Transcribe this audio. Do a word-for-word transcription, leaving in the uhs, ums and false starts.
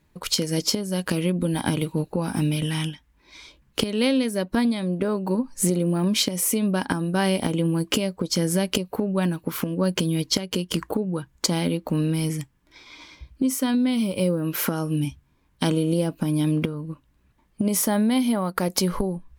kucheza cheza karibu na alikokuwa amelala. Kelele za panya mdogo zilimwamsha simba ambaye alimwekea kucha zake kubwa na kufungua kinywa chake kikubwa tayari kummeza. Nisamehe ewe mfalme, alilia panya mdogo. Nisamehe wakati huu,